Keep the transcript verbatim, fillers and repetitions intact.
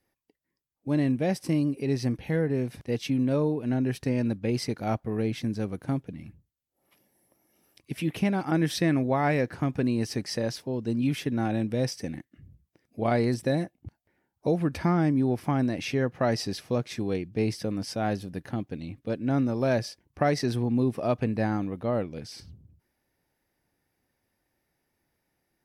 When investing, it is imperative that you know and understand the basic operations of a company. If you cannot understand why a company is successful, then you should not invest in it. Why is that? Over time, you will find that share prices fluctuate based on the size of the company, but nonetheless, prices will move up and down regardless.